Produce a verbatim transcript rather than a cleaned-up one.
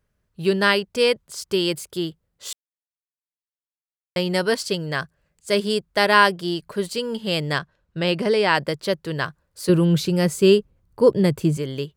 ꯌꯨꯅꯥꯏꯇꯦꯗ ꯁ꯭ꯇꯦꯠꯁꯀꯤ ꯅꯩꯅꯕꯁꯤꯡꯅ ꯆꯍꯤ ꯇꯔꯥꯒꯤ ꯈꯨꯖꯤꯡ ꯍꯦꯟꯅ ꯃꯦꯘꯥꯂꯌꯥꯗ ꯆꯠꯇꯨꯅ ꯁꯨꯔꯨꯡꯁꯤꯡ ꯑꯁꯤ ꯀꯨꯞꯅ ꯊꯤꯖꯤꯜꯂꯤ꯫